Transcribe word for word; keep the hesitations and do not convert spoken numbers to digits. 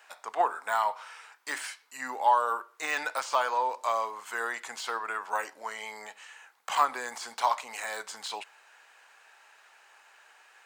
at the border. Now, if you are in a silo of very conservative right-wing pundits and talking heads and social